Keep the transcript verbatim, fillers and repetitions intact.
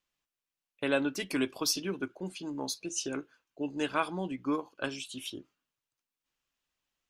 Elle a noté que les procédures de confinement spécial contenaient rarement du gore injustifié.